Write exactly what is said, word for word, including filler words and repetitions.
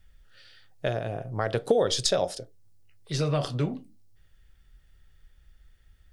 Uh, maar de core is hetzelfde. Is dat dan gedoe?